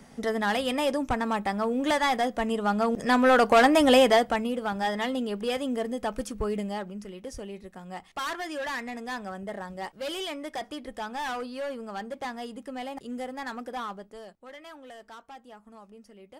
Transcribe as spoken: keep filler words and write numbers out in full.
ன்றதுனால என்ன எதுவும் பண்ண மாட்டாங்க, உங்களை தான் ஏதாவது பண்ணிடுவாங்க, நம்மளோட குழந்தைங்களே ஏதாவது பண்ணிடுவாங்க, அதனால நீங்க எப்படியாவது இங்க இருந்து தப்பிச்சு போயிடுங்க அப்படின்னு சொல்லிட்டு சொல்லிட்டு இருக்காங்க. பார்வதியோட அண்ணனுங்க அங்க வந்துடுறாங்க. வெளியில இருந்து கத்திட்டு இருக்காங்க, ஐயோ இவங்க வந்துட்டாங்க, இதுக்கு மேல இங்க இருந்தா நமக்கு தான் ஆபத்து, உடனே உங்களை காப்பாத்தி ஆகணும் அப்படின்னு சொல்லிட்டு